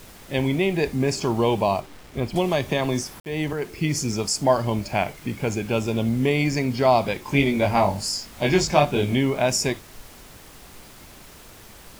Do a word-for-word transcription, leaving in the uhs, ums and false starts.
and we named it Mister Robot. And it's one of my family's favorite pieces of smart home tech because it does an amazing job at cleaning the house. I just got the new Essex